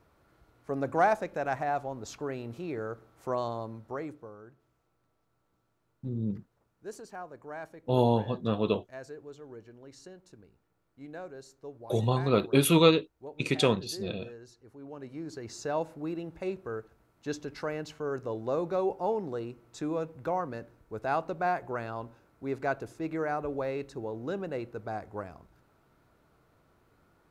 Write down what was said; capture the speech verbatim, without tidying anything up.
From the graphic that I have on the screen here from Bravebird, mm. this is how the graphic was read as it was originally sent to me. You notice the white background. What we have to do is, if we want to use a self-weeding paper just to transfer the logo only to a garment without the background, we have got to figure out a way to eliminate the background.